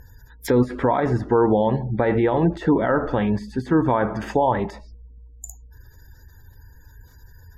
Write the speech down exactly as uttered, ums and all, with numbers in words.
Those prizes were won by the only two airplanes to survive the flight.